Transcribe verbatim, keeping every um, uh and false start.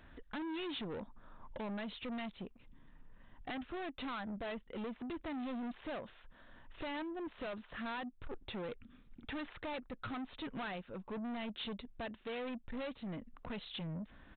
unusual, almost dramatic. And for a time both Elizabeth and he himself found themselves hard put to it to escape the constant wave of good-natured but very pertinent questions.